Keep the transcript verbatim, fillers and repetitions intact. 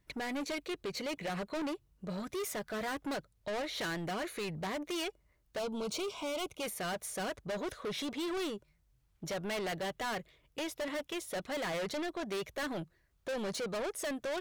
Manager के पिछले ग्राहकों ने बहुत ही सकारात्मक और शानदार फीडबैक दिए, तब मुझे हैरत के साथ साथ बहुत खुशी भी हुई। जब मैं लगातार इस तरह के सफल आयोजनों को देखता हूँ, तो मुझे बहुत संतोष